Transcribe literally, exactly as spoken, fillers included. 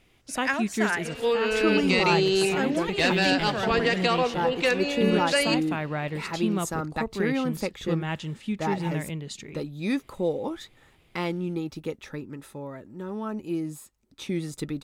Psych Futures is a factually live in which sci-fi writers team up with corporations to imagine futures in their industry that you've caught, and you need to get treatment for it. No one is chooses to be